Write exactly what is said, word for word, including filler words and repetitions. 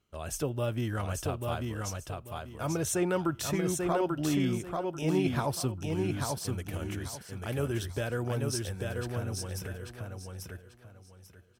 Oh, I still love you. You're on oh, my top five. You're on my top five. I'm going to say number two. Say probably, number two, probably any house of blues any house in the country. I know there's better ones. I know there's better ones. And there's kind of ones that are kind of ones that are kind of ones that are.